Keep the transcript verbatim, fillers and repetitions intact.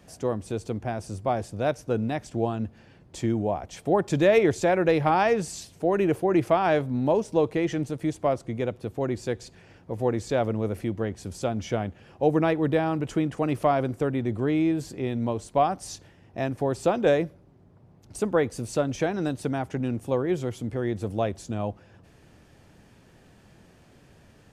storm system passes by, so that's the next one to watch. For today, your Saturday highs forty to forty-five. Most locations, a few spots could get up to forty-six or forty-seven with a few breaks of sunshine. Overnight, we're down between twenty-five and thirty degrees in most spots. And for Sunday, some breaks of sunshine and then some afternoon flurries or some periods of light snow.